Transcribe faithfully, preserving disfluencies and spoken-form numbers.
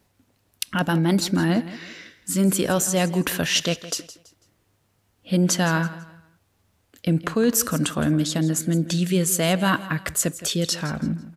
Aber manchmal sind sie auch sehr gut versteckt hinter Impulskontrollmechanismen, die wir selber akzeptiert haben.